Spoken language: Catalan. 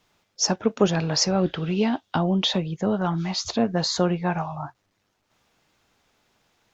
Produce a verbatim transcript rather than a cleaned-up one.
S'ha proposat la seva autoria a un seguidor del mestre de Sorigarola.